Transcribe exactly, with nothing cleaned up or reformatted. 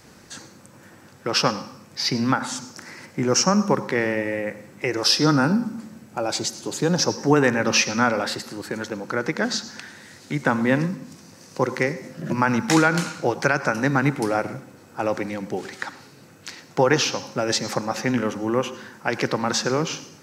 Lo son, sin más. Y lo son porque erosionan a las instituciones o pueden erosionar a las instituciones democráticas y también porque manipulan o tratan de manipular a la opinión pública. Por eso la desinformación y los bulos hay que tomárselos